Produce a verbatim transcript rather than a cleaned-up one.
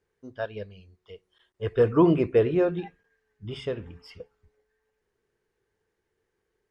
volontariamente e per lunghi periodi di servizio.